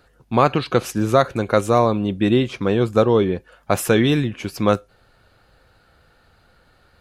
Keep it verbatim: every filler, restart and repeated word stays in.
Матушка в слезах наказала мне беречь мое здоровье, а Савельичу смотреть